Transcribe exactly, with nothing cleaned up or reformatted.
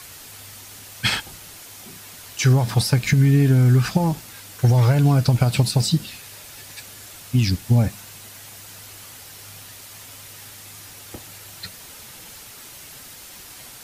Tu veux voir pour s'accumuler le, le froid, pour voir réellement la température de sortie. Oui, je pourrais.